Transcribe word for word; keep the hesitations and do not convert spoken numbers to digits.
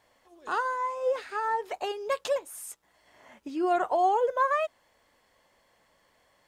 I have a necklace. You are all mine.